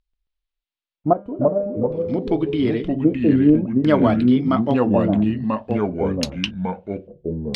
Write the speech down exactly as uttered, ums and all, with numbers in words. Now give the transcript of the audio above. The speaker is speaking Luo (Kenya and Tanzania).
mopog diere nyawadgi ma ok ong'o